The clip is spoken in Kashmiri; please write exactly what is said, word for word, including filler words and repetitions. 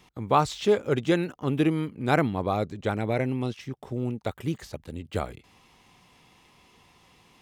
وَس چھےٚ أڈجن أنٛدرِم نرم مواد، جاناوارن منٛز چھِ یہِ خوٗن تخلیق سپدنٕچ جاے۔